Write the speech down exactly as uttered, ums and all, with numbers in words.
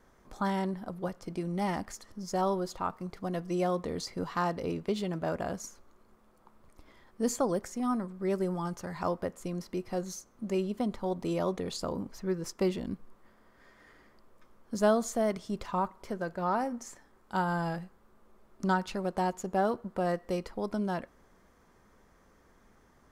plan of what to do next, Zell was talking to one of the elders who had a vision about us. This Elixion really wants our help, it seems, because they even told the elders so through this vision. Zell said he talked to the gods. Uh, not sure what that's about, but they told him that